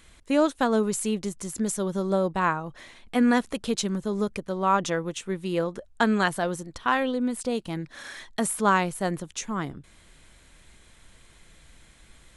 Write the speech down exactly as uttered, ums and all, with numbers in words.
The old fellow received his dismissal with a low bow, and left the kitchen with a look at the lodger which revealed, unless I was entirely mistaken, a sly sense of triumph.